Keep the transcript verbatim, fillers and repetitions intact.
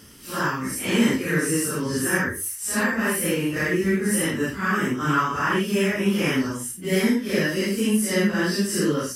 flowers, and irresistible desserts. Start by saving thirty-three percent with Prime on all body care and candles. Then get a fifteen cent bunch of tulips